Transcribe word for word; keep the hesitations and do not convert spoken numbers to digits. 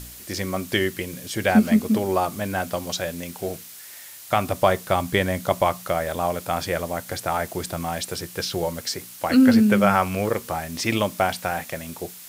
tisimman tyypin sydämeen, kun tullaan, mennään tuommoiseen niin kuin kantapaikkaan, pieneen kapakkaan ja lauletaan siellä vaikka sitä aikuista naista sitten suomeksi, vaikka mm. sitten vähän murtaen, niin silloin päästään ehkä niin kuin